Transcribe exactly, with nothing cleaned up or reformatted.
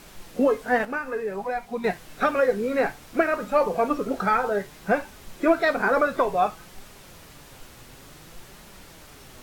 ห่วยแตกมากเลยเนี่ยโรงแรมคุณเนี่ยทำอะไรอย่างนี้เนี่ยไม่รับผิดชอบกับความรู้สึกลูกค้าเลยฮะคิดว่าแก้ปัญหาแล้วมันจะจบเหรอ